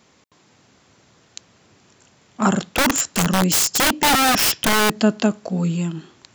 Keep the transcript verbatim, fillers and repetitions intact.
артур второй степени что это такое